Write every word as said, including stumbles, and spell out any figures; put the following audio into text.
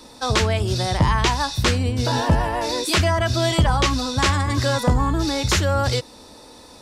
The way that I feel first. You gotta put it all on the line, cause I wanna make sure it